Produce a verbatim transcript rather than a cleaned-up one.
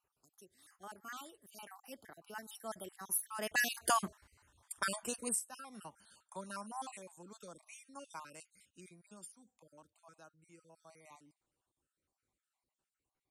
Ormai vero è proprio amico del nostro reparto. Anche quest'anno con amore ho voluto rinnovare il mio supporto ad Ambio e al